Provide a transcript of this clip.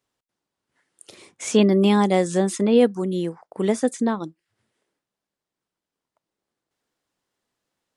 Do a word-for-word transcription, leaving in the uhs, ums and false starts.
Sin-nni ala zzan-sen ay abunyiw, kul ass ad ttnaɣen.